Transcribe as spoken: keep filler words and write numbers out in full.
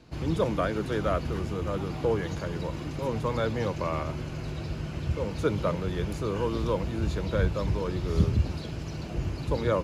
民众党一个最大的特色，它就是多元开放，所以我们从来没有把这种政党的颜色或者这种意识形态当做一个重要